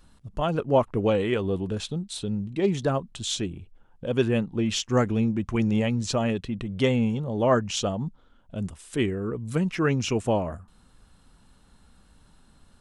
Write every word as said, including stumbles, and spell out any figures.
The pilot walked away a little distance and gazed out to sea, evidently struggling between the anxiety to gain a large sum and the fear of venturing so far.